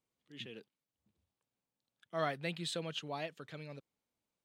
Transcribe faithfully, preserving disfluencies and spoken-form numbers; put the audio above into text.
Appreciate it. All right. Thank you so much, Wyatt, for coming on the